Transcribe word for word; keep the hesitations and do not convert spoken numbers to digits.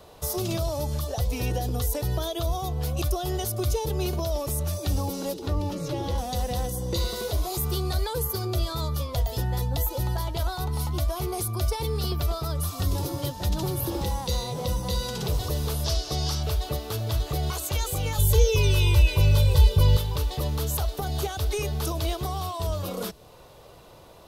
Unió, la vida nos separó y tú al escuchar mi voz, mi nombre pronunciarás. El destino nos unió, la vida nos separó y tú al escuchar mi voz, mi nombre pronunciarás. Así, así, así. Zapateadito, mi amor.